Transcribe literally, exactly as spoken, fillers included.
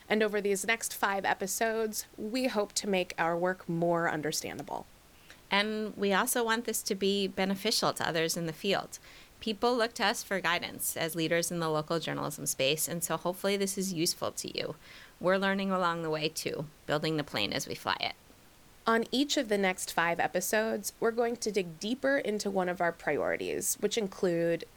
And over these next five episodes, we hope to make our work more understandable. And we also want this to be beneficial to others in the field. People look to us for guidance as leaders in the local journalism space, and so hopefully this is useful to you. We're learning along the way, too, building the plane as we fly it. On each of the next five episodes, we're going to dig deeper into one of our priorities, which include